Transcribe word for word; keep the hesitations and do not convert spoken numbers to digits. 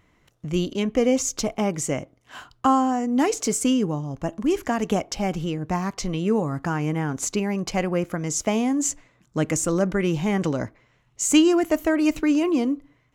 The impetus to exit. Uh, nice to see you all, but we've got to get Ted here back to New York, I announced, steering Ted away from his fans like a celebrity handler. See you at the thirtieth reunion.